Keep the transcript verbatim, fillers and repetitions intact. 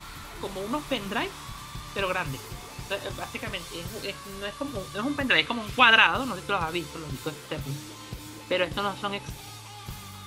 como unos pendrive, pero grandes. Entonces, básicamente, es, es, no es como es un pendrive, es como un cuadrado, no sé si tú los has visto, los discos Staples, pero estos no son